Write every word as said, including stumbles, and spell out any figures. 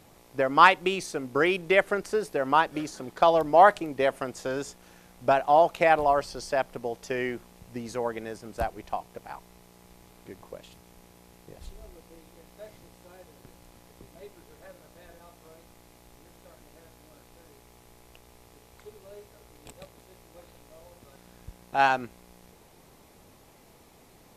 There might be some breed differences, there might be some color marking differences, but all cattle are susceptible to these organisms that we talked about. Good question. Yes? You know, with the infection side of it, if your neighbors are having a bad outbreak, and you're starting to have one or two, is it too late, or can you help the situation at all? Um,